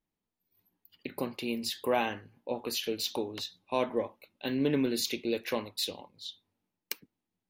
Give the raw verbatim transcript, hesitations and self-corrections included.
It contains grand orchestral scores, hard rock, and minimalistic electronic songs.